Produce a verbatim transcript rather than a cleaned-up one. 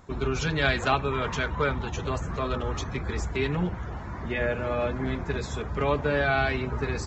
druženja i zabave očekujem da ću dosta toga naučiti Kristinu, jer nju interesuje prodaja, interesuje